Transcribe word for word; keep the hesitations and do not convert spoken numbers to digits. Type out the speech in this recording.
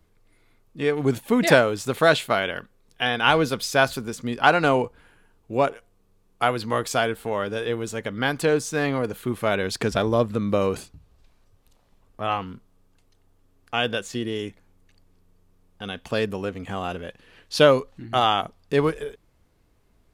Yeah, with Futos, yeah. the Fresh Fighter. And I was obsessed with this music. I don't know what I was more excited for, that it was like a Mentos thing or the Foo Fighters, because I love them both. Um, I had that C D, and I played the living hell out of it. So mm-hmm. uh, it was